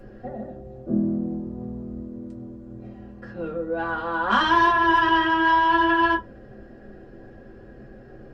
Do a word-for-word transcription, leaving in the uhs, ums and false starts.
Cry.